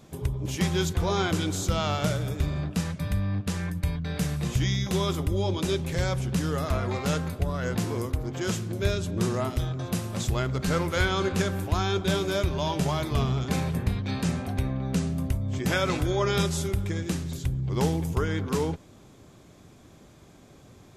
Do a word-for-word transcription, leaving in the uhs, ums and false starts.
and she just climbed inside. She was a woman that captured your eye with that quiet look that just mesmerized. I slammed the pedal down and kept flying down that long white line. She had a worn out suitcase with old frayed rope